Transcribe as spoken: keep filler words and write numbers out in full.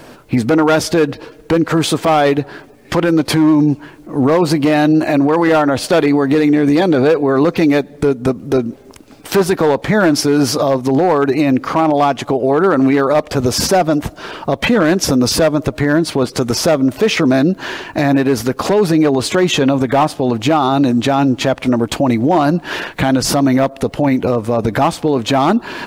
He's been arrested, been crucified, put in the tomb, rose again, and where we are in our study, we're getting near the end of it, we're looking at the, the, the physical appearances of the Lord in chronological order, and we are up to the seventh appearance, and the seventh appearance was to the seven fishermen, and it is the closing illustration of the Gospel of John in John chapter number twenty-one, kind of summing up the point of uh, the Gospel of John.